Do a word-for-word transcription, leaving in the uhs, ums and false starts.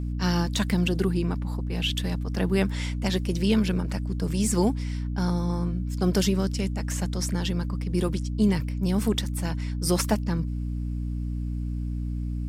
a čakám, že druhý ma pochopia, že čo ja potrebujem. Takže keď viem, že mám takúto výzvu um, v tomto živote, tak sa to snažím ako keby robiť inak. Neofúčať sa, zostať tam